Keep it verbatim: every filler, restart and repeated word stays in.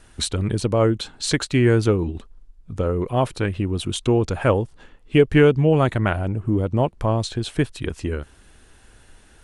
Livingstone is about sixty years old, though after he was restored to health, he appeared more like a man who had not passed his fiftieth year.